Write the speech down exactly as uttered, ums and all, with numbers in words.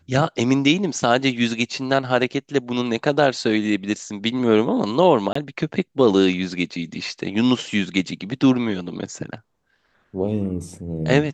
Ya emin değilim, sadece yüzgecinden hareketle bunu ne kadar söyleyebilirsin bilmiyorum ama normal bir köpek balığı yüzgeciydi işte. Yunus yüzgeci gibi durmuyordu mesela. Vay anasını ya. Evet,